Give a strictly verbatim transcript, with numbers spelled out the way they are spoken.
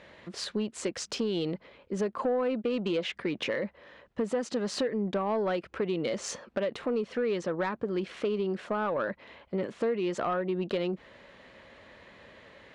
Sweet Sixteen is a coy, babyish creature, possessed of a certain doll-like prettiness, but at twenty-three is a rapidly fading flower, and at thirty is already beginning